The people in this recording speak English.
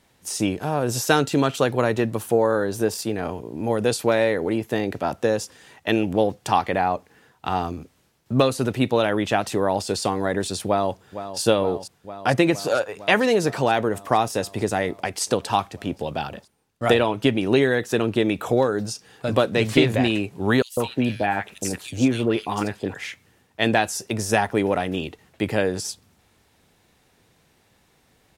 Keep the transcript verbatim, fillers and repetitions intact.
see, oh, does this sound too much like what I did before? Or is this, you know, more this way? Or what do you think about this? And we'll talk it out. Um, most of the people that I reach out to are also songwriters as well. well so well, well, I think it's well, uh, well, everything is a collaborative well, process well, because I, I still talk to people about it. Right. They don't give me lyrics, they don't give me chords, but, but they give feedback. me real feedback, and it's usually honest and harsh. And that's exactly what I need, because